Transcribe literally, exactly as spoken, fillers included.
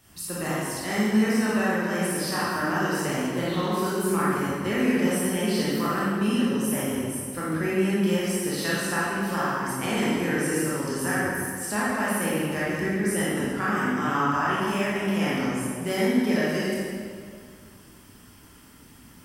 It's the best, and there's no better place to shop for Mother's Day than Whole Foods Market. They're your destination for unbeatable savings, from premium gifts to show-stopping flowers and irresistible desserts. Start by saving thirty-three percent with Prime on all body care and candles. Then get a fifty